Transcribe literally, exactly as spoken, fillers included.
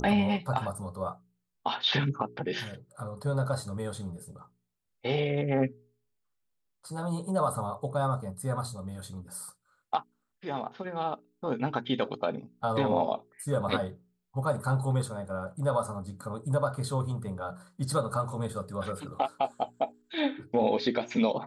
あの、ええ滝あ、松本は。あ、知らなかったです。はい。あの、豊中市の名誉市民です、今。ええちなみに稲葉さんは岡山県津山市の名誉市民です。あ、津山、それは、そうなんか聞いたことあります。あの、津山は。津山、はい。はい。他に観光名所がないから、稲葉さんの実家の稲葉化粧品店が一番の観光名所だって噂ですけど。もう推し活の